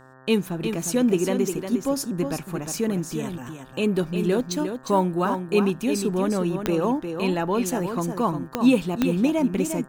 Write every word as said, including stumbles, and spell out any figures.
en fabricación de grandes equipos de perforación en tierra. En dos mil ocho, Honghua emitió su bono I P O en la bolsa de Hong Kong y es la primera empresa